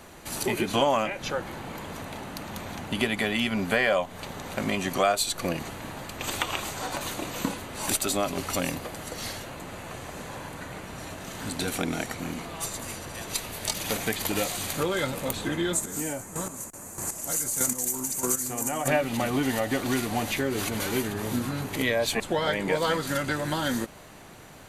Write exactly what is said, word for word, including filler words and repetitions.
If you blow on it, you get a good even veil. That means your glass is clean. This does not look clean. It's definitely not clean. I fixed it up. Really? A, a studio thing? Yeah. Huh. I just had no room for it. So now I have it in my living room. I got rid of one chair that was in my living room. Mm-hmm. Yeah, that's, that's why. Well, I was going to do it in mine.